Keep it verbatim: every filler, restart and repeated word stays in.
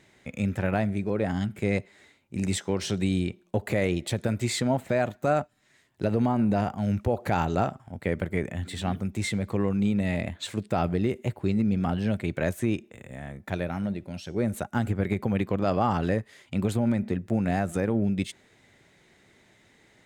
entrerà in vigore anche il discorso di ok, c'è tantissima offerta, la domanda un po' cala, ok, perché ci sono tantissime colonnine sfruttabili e quindi mi immagino che i prezzi eh, caleranno di conseguenza, anche perché come ricordava Ale, in questo momento il P U N è a zero virgola undici